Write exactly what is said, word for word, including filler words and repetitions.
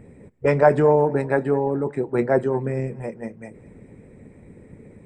venga yo, venga yo, lo que, venga yo me, me, me, me